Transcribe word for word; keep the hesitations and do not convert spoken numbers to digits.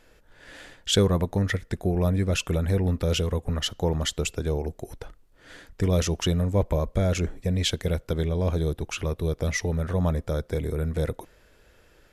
Seuraava konsertti kuullaan Jyväskylän helluntaiseurakunnassa kolmastoista joulukuuta. Tilaisuuksiin on vapaa pääsy ja niissä kerättävillä lahjoituksilla tuetaan Suomen romanitaiteilijoiden verkot.